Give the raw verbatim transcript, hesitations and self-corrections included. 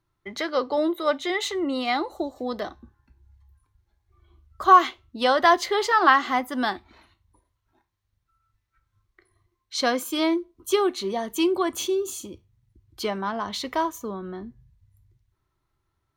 这个工作真是黏糊糊的。快，游到车上来，孩子们。首先，旧纸要经过清洗，卷毛老师告诉我们。